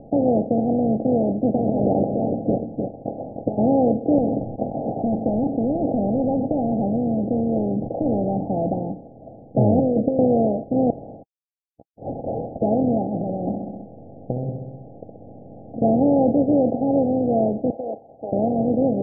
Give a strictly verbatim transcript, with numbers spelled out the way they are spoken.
或者说他们是地震台聊天解释，然后就很神奇，因为可能那边自然环境就是特别的好吧，然后就是因为比较暖和嘛，然后就是它的那个就是水啊，就是